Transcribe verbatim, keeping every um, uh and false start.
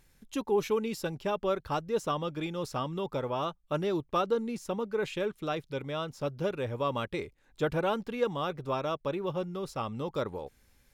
ઉચ્ચ કોષોની સંખ્યા પર ખાદ્યસામગ્રીનો સામનો કરવા અને ઉત્પાદનની સમગ્ર શેલ્ફ લાઇફ દરમિયાન સધ્ધર રહેવા માટે જઠરાંત્રિય માર્ગ દ્વારા પરિવહનનો સામનો કરવો.